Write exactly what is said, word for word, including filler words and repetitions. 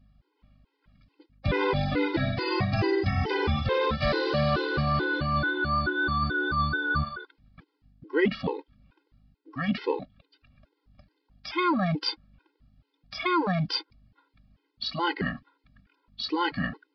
Grateful, grateful. Talent, talent. Slacker, slacker.